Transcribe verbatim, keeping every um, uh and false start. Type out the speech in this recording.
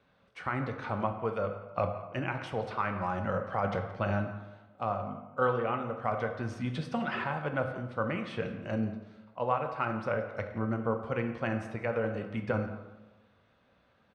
trying to come up with a, a an actual timeline or a project plan um, early on in the project is you just don't have enough information. And a lot of times I, I can remember putting plans together and they'd be done